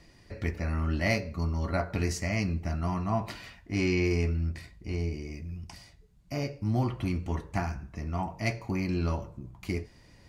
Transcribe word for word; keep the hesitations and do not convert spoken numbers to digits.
interpretano, leggono, rappresentano, no? E, e, è molto importante, no? È quello che